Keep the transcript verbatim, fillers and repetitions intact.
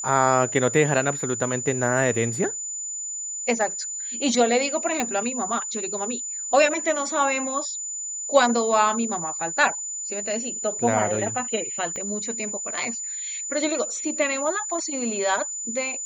a que no te dejaran absolutamente nada de herencia. Exacto. Y yo le digo, por ejemplo, a mi mamá, yo le digo, mami, obviamente no sabemos cuándo va mi mamá a faltar. ¿Sí me entiendes? Sí, toco Claro, madera y para que falte mucho tiempo para eso. Pero yo le digo, si tenemos la posibilidad de